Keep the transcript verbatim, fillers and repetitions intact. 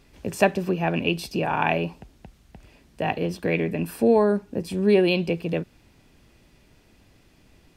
except if we have an H D I that is greater than four. That's really indicative.